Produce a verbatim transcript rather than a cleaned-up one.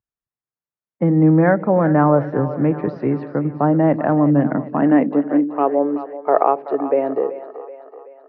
In numerical analysis, matrices from finite element or finite difference problems are often banded.